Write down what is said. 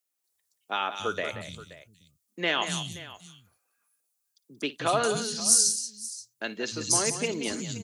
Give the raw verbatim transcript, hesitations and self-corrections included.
uh, per day. Now, because, and this is my opinion,